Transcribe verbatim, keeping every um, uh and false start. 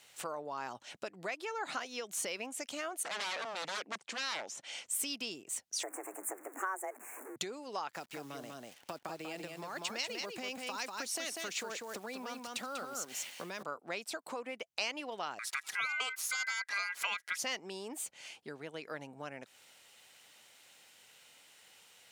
for a while. But regular high-yield savings accounts allow immediate withdrawals. C Ds, certificates of deposit, do lock up your money. money. But by, by the end, end of March, March many, many were paying five percent for short, short three-month terms. terms. Remember, rates are quoted annualized. five percent means you're really earning one and a